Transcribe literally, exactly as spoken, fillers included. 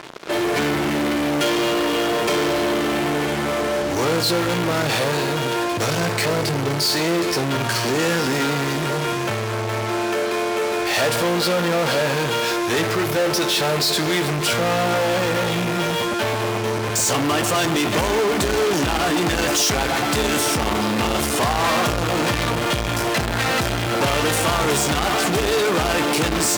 Words are in my head, but I can't enunciate them clearly. Headphones on your head, they prevent a chance to even try. Some might find me borderline attractive from afar, but afar is not where I can